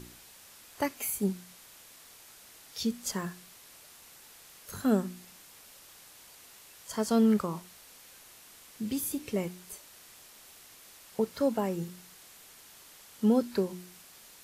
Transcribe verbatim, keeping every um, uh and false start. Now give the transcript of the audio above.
taxi, 기차, train, 자전거, bicyclette, 오토바이, 모토,